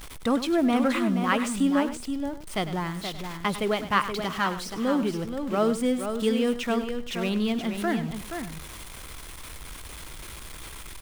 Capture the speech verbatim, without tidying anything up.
Don't you remember how nice he looked? said Blanche, as they went back to the house loaded with roses, heliotrope, geranium, and fern.